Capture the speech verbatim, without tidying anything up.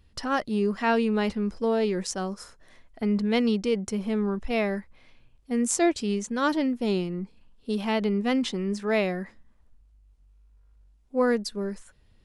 taught you how you might employ yourself, and many did to him repair. And certes not in vain, he had inventions rare. Wordsworth.